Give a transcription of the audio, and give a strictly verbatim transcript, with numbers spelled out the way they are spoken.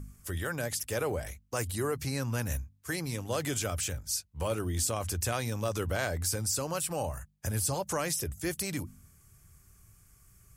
For your next getaway, like European linen, premium luggage options, buttery soft Italian leather bags, and so much more. And it's all priced at fifty to